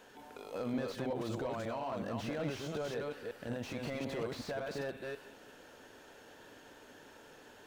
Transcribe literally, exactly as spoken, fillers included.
amidst what was going on, and she understood it, and then she came to accept it.